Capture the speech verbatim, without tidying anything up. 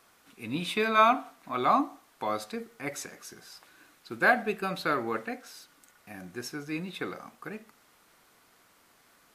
initial arm along positive x-axis. So that becomes our vertex, and this is the initial arm, correct?